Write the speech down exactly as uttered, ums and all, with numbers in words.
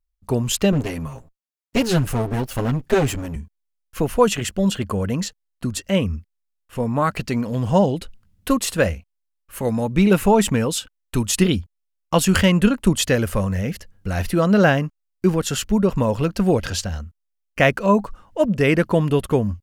Kom stemdemo. Dit is een voorbeeld van een keuzemenu. Voor Voice Response Recordings toets één. Voor Marketing on Hold toets twee. Voor mobiele voicemails toets drie. Als u geen druktoetstelefoon heeft, blijft u aan de lijn. U wordt zo spoedig mogelijk te woord gestaan. Kijk ook op dedacom punt com.